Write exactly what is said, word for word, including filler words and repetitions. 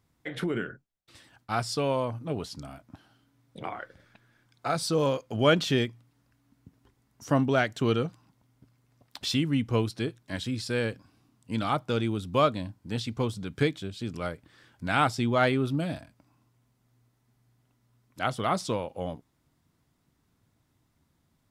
Twitter. I saw, no, it's not. All right. I saw one chick from Black Twitter. She reposted and she said, you know, I thought he was bugging. Then she posted the picture. She's like, now I see why he was mad. That's what I saw on